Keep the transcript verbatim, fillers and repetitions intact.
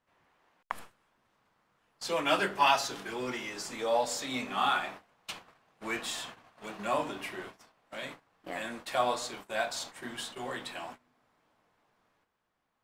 So another possibility is the all-seeing eye, which would know the truth, right? Yeah. And tell us if that's true storytelling.